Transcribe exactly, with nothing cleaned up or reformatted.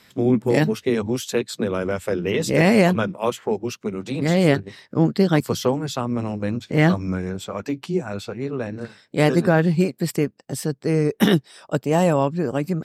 smule på ja. måske at huske teksten, eller i hvert fald læse ja, ja. det, men også på at huske melodien. Ja, ja. Jo, det er rigtigt. Få sunget sammen med nogle mennesker, ja. som, øh, så, og det giver altså et eller andet. Ja, det gør det helt bestemt. Altså, det, og det har jeg jo oplevet rigtig